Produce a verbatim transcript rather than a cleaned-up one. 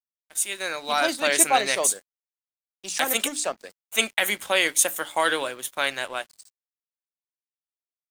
I see it in a lot of players in the Knicks. Shoulder. He's trying I to think, prove something. I think every player except for Hardaway was playing that way.